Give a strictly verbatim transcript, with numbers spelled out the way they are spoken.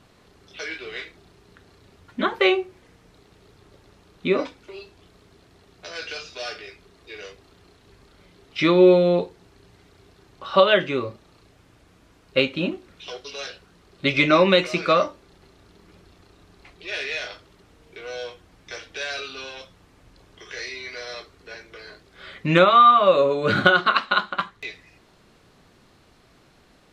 How you doing? Nothing. You? Oh, cool. I'm just vibing, you know. You... How old are you? eighteen? How old am I? Did you know Mexico? Yeah, yeah. You know, cartello, cocaína, bang bang. No!